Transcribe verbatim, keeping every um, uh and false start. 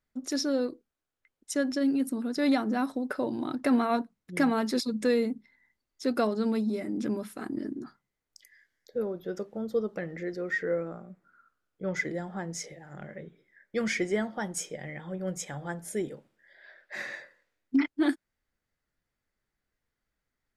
就是就这应该怎么说，就是养家糊口嘛，干嘛干嗯，嘛就是对，就搞这么严，这么烦人呢？对，我觉得工作的本质就是用时间换钱而已，用时间换钱，然后用钱换自由。